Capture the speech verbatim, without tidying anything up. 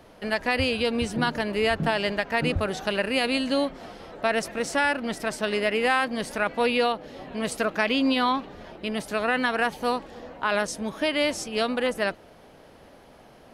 Lehendakari y yo misma, candidata a Lehendakari por Euskal Herria Bildu, para expresar nuestra solidaridad, nuestro apoyo, nuestro cariño y nuestro gran abrazo a las mujeres y hombres de la